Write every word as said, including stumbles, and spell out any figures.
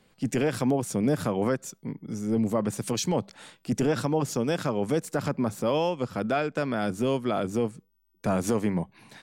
כי תראה חמור שונאך רובץ, זה מובא בספר שמות, כי תראה חמור שונאך רובץ תחת מסעו וחדלת מעזוב לעזוב, תעזוב עמו.